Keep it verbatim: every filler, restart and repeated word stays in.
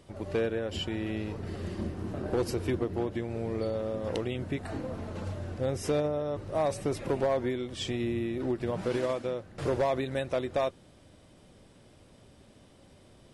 Puterea și pot să fiu pe podiumul uh, olimpic. Însă astăzi probabil și ultima perioadă, probabil mentalitatea